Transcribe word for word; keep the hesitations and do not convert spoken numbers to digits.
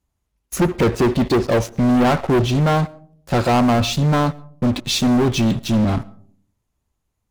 Flugplätze gibt es auf Miyako-jima, Tarama-shima und Shimoji-jima.